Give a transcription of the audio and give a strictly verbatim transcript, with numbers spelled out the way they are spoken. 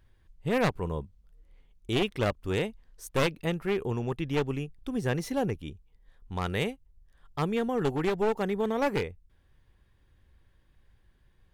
হেৰা প্ৰণৱ, এই ক্লাবটোৱে ষ্টেগ এণ্ট্ৰিৰ অনুমতি দিয়ে বুলি তুমি জানিছিলা নেকি? মানে আমি আমাৰ লগৰীয়াবোৰক আনিব নালাগে?